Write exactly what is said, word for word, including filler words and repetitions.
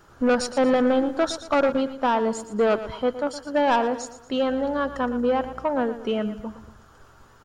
Los elementos orbitales de objetos reales tienden a cambiar con el tiempo.